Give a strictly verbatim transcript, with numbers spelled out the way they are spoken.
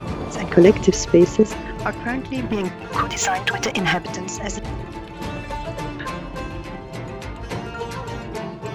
and collective spaces are currently being co-designed with the inhabitants as